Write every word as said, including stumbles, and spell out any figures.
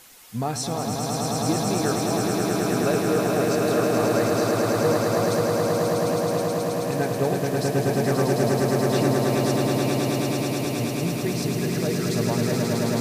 My son, give me your heart, and let your eyes observe my ways. And adulterous that the increasing the traitors among them.